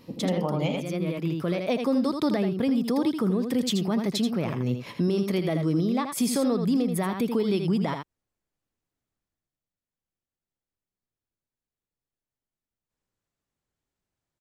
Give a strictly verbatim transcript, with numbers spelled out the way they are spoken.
Giappone, aziende agricole, è condotto da imprenditori con oltre cinquantacinque anni, mentre dal duemila si sono dimezzate quelle guidate.